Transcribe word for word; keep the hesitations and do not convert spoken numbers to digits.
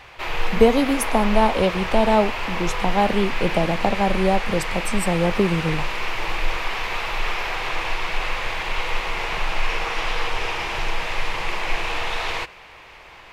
Begi bistan da egitarau gustagarri eta erakargarria prestatzen saiatu direla.